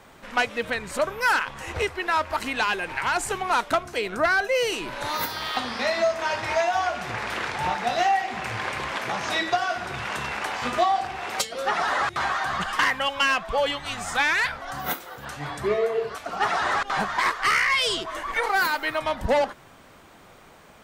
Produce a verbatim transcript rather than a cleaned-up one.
Mike Defensor nga, ipinapakilala na sa mga campaign rally. Ang mayor natin ngayon, magaling, masibag, subok. Ano nga po yung isa? Ay! Grabe naman po!